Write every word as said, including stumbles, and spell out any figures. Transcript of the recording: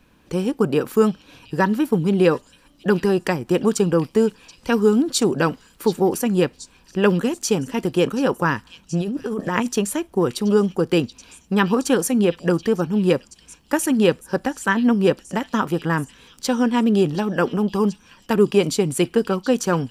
thế của địa phương gắn với vùng nguyên liệu, đồng thời cải thiện môi trường đầu tư theo hướng chủ động phục vụ doanh nghiệp, lồng ghép triển khai thực hiện có hiệu quả những ưu đãi chính sách của Trung ương, của tỉnh nhằm hỗ trợ doanh nghiệp đầu tư vào nông nghiệp. Các doanh nghiệp, hợp tác xã nông nghiệp đã tạo việc làm cho hơn hai mươi nghìn lao động nông thôn, tạo điều kiện chuyển dịch cơ cấu cây trồng,